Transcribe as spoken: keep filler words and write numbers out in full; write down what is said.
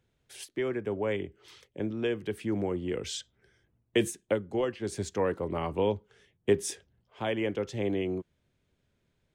spirited away and lived a few more years. It's a gorgeous historical novel. It's highly entertaining.